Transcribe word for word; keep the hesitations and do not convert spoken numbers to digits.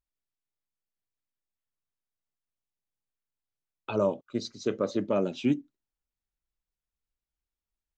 Alors, qu'est-ce qui s'est passé par la suite?